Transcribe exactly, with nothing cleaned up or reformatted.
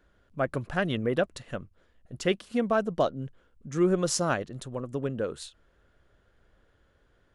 My companion made up to him, and taking him by the button, drew him aside into one of the windows.